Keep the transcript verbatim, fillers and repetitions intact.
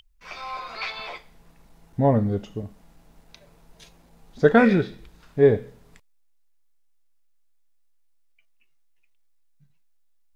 Molim, dječko. Šta kažeš? E.